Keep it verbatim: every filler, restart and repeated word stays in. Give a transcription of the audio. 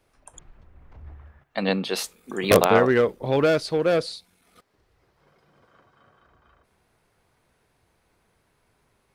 And then just reel oh, out. There we go. Hold S, hold S.